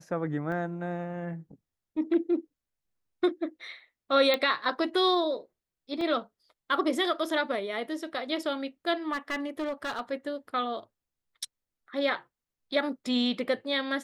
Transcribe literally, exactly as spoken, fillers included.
Apa gimana? Oh ya Kak, aku tuh ini loh. Aku biasanya kalau ke Surabaya itu sukanya suami kan makan itu loh Kak. Apa itu kalau kayak yang di dekatnya Mas